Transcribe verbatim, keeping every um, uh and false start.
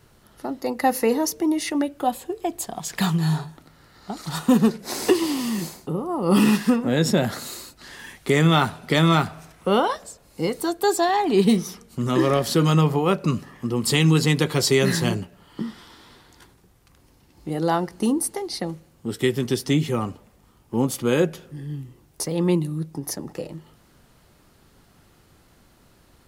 Von den Kaffee hast bin ich schon mit Gefühl jetzt ausgegangen. Oh. Oh. Also, gehen wir, gehen wir. Was? Jetzt ist das eilig. Na, worauf soll man noch warten? Und um zehn muss ich in der Kaserne sein. Wie lang dienst denn schon? Was geht denn das dich an? Wohnst weit? Zehn Minuten zum Gehen.